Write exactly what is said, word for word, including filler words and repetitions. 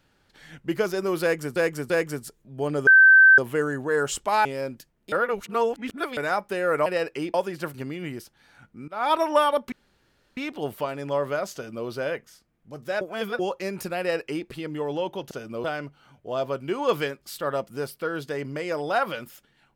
Because in those exits, exits, exits, one of the, the very rare spots, and no, out there and at eight, all these different communities, not a lot of pe- people finding Larvesta in those eggs. But that will end tonight at eight p.m. your local time. We'll have a new event start up this Thursday, May eleventh,